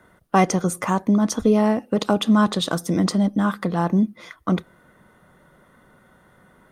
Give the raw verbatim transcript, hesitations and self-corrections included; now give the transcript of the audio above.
Weiteres Kartenmaterial wird automatisch aus dem Internet nachgeladen und